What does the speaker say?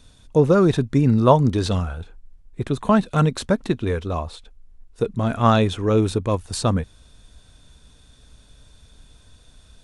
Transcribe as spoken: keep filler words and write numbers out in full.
Although it had been long desired, it was quite unexpectedly at last that my eyes rose above the summit.